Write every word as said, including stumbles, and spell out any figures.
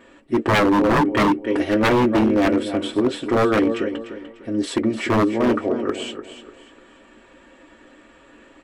The above will date the handwriting being that of some solicitor or agent, and the signature of landholders.